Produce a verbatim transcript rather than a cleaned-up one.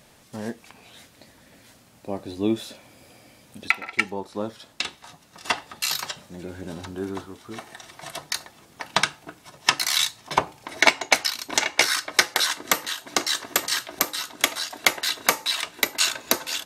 Alright, block is loose. I just got two bolts left. I'm gonna go ahead and undo those real quick.